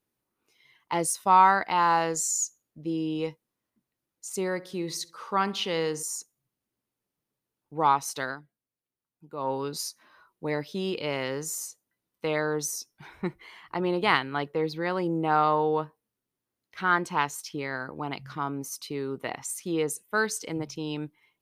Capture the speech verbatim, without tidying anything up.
As far as the Syracuse Crunches roster goes, where he is, there's, I mean, again, like there's really no contest here when it comes to this. He is first in the team